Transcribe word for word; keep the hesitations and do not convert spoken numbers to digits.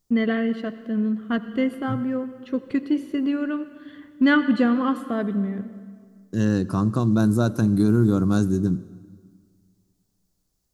Neler yaşattığının haddi hesabı yok. Çok kötü hissediyorum. Ne yapacağımı asla bilmiyorum. Ee, kankam ben zaten görür görmez dedim.